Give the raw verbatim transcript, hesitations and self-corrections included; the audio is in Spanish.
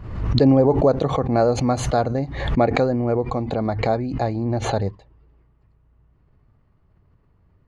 De nuevo cuatro jornadas más tarde, marca de nuevo contra Maccabi ahí Nazaret.